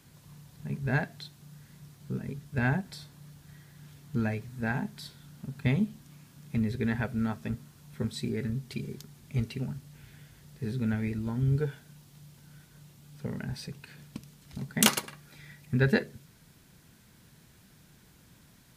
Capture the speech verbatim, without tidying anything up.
like that, like that, like that, okay, and it's gonna have nothing from C eight and T eight and T one. This is gonna be long thoracic, okay, and that's it.